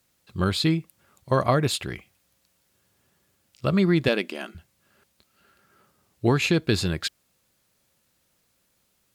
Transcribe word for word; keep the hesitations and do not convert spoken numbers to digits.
mercy, or artistry? Let me read that again. Worship is an ex-